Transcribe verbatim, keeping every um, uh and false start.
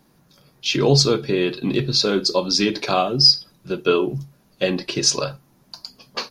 She also appeared in episodes of Z-Cars, The Bill, and Kessler.